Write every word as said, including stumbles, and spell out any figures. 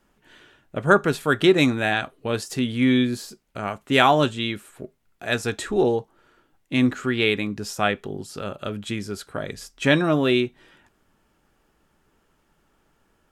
The purpose for getting that was to use uh, theology for, as a tool in creating disciples uh, of Jesus Christ. Generally,